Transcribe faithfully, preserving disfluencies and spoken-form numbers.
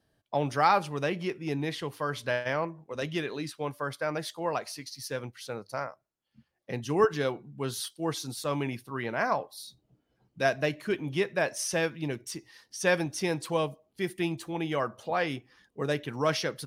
on drives where they get the initial first down, where they get at least one first down, they score like sixty-seven percent of the time. And Georgia was forcing so many three and outs that they couldn't get that seven, you know, t- seven, ten, twelve, fifteen, twenty yard play where they could rush up to